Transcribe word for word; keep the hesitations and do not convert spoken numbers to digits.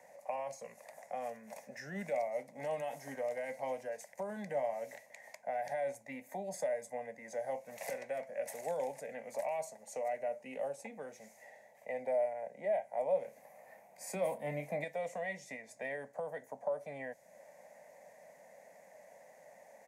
Awesome. Um, Drew Dog, no, not Drew Dog, I apologize. Fern Dog uh, has the full-size one of these. I helped him set it up at the Worlds, and it was awesome. So I got the R C version. And, uh, yeah, I love it. So, and you can get those from agencies. They're perfect for parking your...